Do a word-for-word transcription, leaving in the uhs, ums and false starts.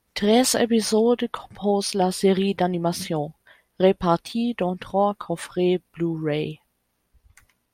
Treize épisodes composent la série d'animation, répartis dans trois coffrets Blu-ray.